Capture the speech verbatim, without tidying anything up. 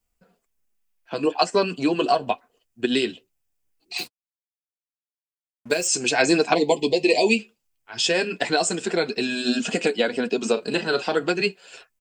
هنروح اصلا يوم الاربع بالليل، بس مش عايزين نتحرك برضو بدري قوي، عشان احنا اصلا الفكره الفكره كان- يعني كانت ايه بالظبط، ان احنا نتحرك بدري